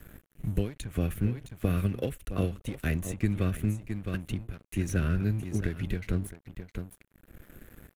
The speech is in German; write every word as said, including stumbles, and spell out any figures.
Beutewaffen waren oft auch die einzigen Waffen, an die Partisanen oder Widerstandskämpfer